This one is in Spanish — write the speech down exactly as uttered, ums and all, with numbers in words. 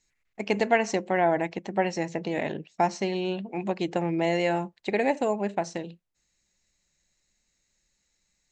¿Qué te pareció por ahora? ¿Qué te pareció este nivel? ¿Fácil? ¿Un poquito medio? Yo creo que estuvo muy fácil.